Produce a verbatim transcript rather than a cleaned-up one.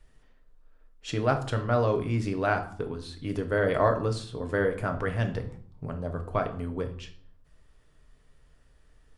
She left her mellow, easy laugh that was either very artless or very comprehending, one never quite knew which.